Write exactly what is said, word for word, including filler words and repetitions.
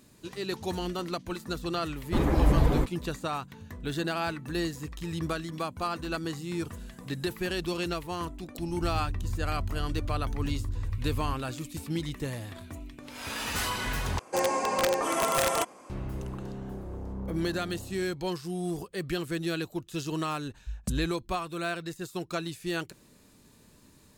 Et le commandant de la police nationale ville-province de Kinshasa, le général Blaise Kilimbalimba, parle de la mesure de déférer dorénavant tout Kouloula qui sera appréhendé par la police devant la justice militaire. Mesdames, Messieurs, bonjour et bienvenue à l'écoute de ce journal. Les léopards de la R D C sont qualifiés en